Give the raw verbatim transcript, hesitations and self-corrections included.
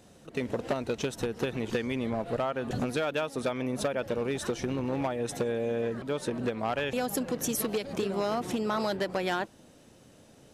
Foarte importante aceste tehnici de minimă apărare. În ziua de astăzi amenințarea teroristă și nu numai este deosebit de mare. Eu sunt puțin subiectivă, fiind mamă de băiat.